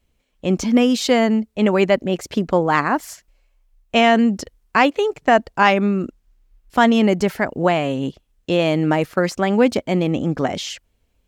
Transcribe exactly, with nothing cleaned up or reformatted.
intonation in a way that makes people laugh. And I think that I'm funny in a different way in my first language and in English.